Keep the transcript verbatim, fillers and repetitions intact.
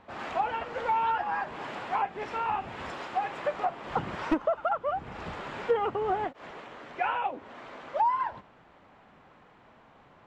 Hold on to the rod! Rod, tip up! Rod, tip up! No way! Go!